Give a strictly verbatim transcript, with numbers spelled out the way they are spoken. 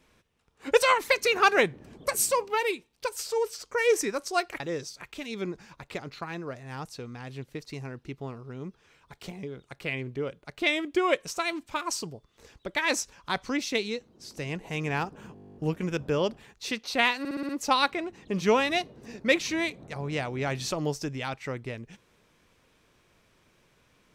It's over fifteen hundred. That's so many. That's so it's crazy. That's like, it is. I can't even, I can't, I'm trying right now to imagine fifteen hundred people in a room. I can't even, I can't even do it. I can't even do it. It's not even possible. But guys, I appreciate you staying, hanging out, looking at the build, chit-chatting, talking, enjoying it. Make sure, you, oh yeah, we, I just almost did the outro again.